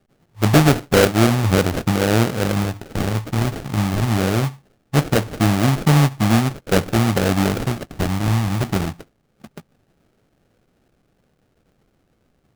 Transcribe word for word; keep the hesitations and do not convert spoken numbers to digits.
The biggest bedroom had a small element fireplace in one wall, which had been recently used judging by the objects standing in the grate.